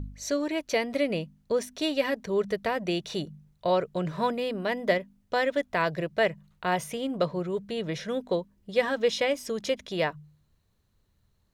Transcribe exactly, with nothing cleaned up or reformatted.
सूर्यचंद्र ने, उसकी यह धूर्तता देखी, और उन्होंने मंदर पर्वताग्र पर, आसीन बहुरूपी विष्णु को, यह विषय सूचित किया।